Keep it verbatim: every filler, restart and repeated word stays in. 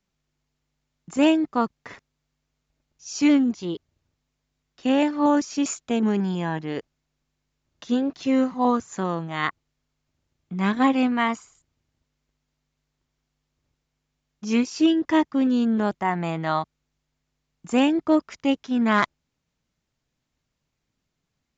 全国瞬時警報システムによる緊急放送が流れます。受信確認のための全国的な